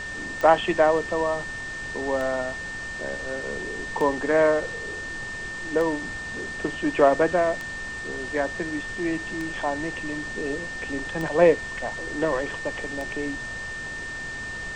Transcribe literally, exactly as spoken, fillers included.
باشی داوەتەوە و کۆنگرە لەو پرس و جوابەدا زیاتر ویستوێتی خانەی کلینتن هەڵەیەک بکە نەوعی قسەکردنەکەی